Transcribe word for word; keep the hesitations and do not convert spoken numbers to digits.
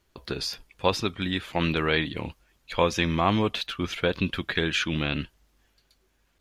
this, possibly from the radio, causing Mahmud to threaten to kill Schumann.